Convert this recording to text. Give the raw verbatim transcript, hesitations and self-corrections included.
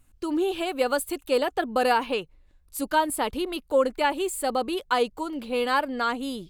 तुम्ही हे व्यवस्थित केलंत तर बरं आहे. चुकांसाठी मी कोणत्याही सबबी ऐकून घेणार नाही.